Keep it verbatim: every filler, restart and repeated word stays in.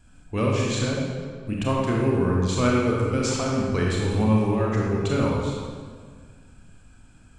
"Well," she said, "we talked it over and decided that the best hiding place was one of the larger hotels."